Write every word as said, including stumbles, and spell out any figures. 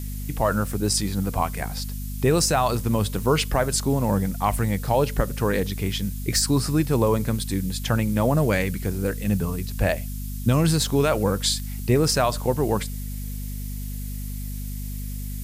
partner for this season of the podcast. De La Salle is the most diverse private school in Oregon, offering a college preparatory education exclusively to low-income students, turning no one away because of their inability to pay. Known as the school that works, De La Salle's corporate works